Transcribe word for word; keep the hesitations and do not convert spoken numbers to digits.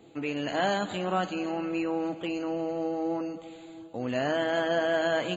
بالآخرة هم يوقنون أولئك